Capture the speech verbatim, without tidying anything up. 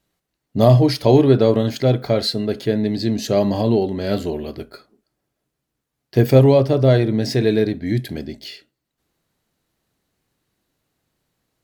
Nahoş tavır ve davranışlar karşısında kendimizi müsamahalı olmaya zorladık. Teferruata dair meseleleri büyütmedik.